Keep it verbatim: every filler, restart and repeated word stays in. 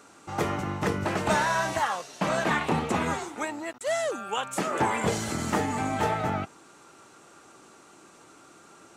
Find out what I can do when you do what you do.